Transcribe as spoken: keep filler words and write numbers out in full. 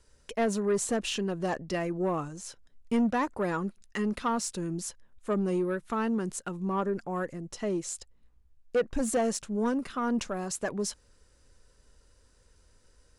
as a reception of that day was, in background and costumes from the refinements of modern art and taste. It possessed one contrast that was